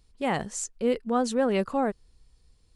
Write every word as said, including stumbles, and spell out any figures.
Yes, it was really a court.